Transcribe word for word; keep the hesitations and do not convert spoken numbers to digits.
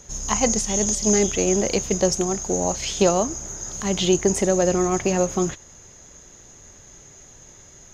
I had decided this in my brain that if it does not go off here, I'd reconsider whether or not we have a function.